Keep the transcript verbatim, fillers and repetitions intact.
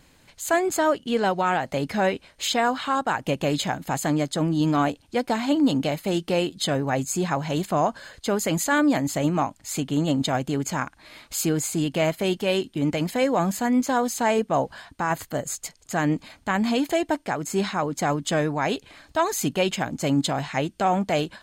新州伊拉瓦拉地區 Shell Harbour 嘅機場發生一宗意外，一架輕型嘅飛機墜毀之後起火，造成三人死亡，事件仍在調查。肇事嘅飛機原定飛往新州西部 Bathurst 鎮，但起飛不久之後就墜毀，當時機場正在喺當地